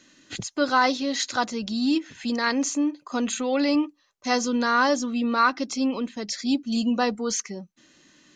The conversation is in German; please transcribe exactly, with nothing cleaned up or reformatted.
Geschäftsbereiche Strategie, Finanzen, Controlling, Personal sowie Marketing und Vertrieb liegen bei Buske.